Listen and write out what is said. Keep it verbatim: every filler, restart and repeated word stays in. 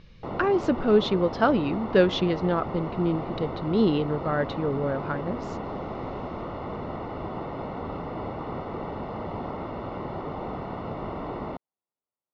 I suppose she will tell you, though she has not been communicative to me in regard to your Royal Highness.